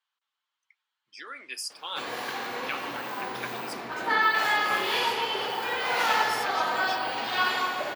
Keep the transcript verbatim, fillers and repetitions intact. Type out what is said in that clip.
During this time, Guthrie had kept his control.